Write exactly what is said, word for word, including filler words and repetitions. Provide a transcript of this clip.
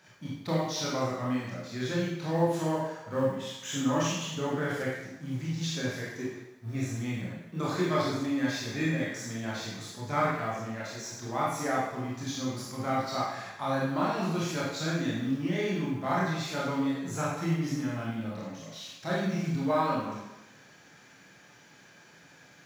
I to trzeba zapamiętać. Jeżeli to, co robisz, przynosi Ci dobre efekty i widzisz te efekty, nie zmieniaj. No chyba, że zmienia się rynek, zmienia się gospodarka, zmienia się sytuacja polityczno-gospodarcza, ale mając doświadczenie, mniej lub bardziej świadomie za tymi zmianami nadążasz. Ta indywidualność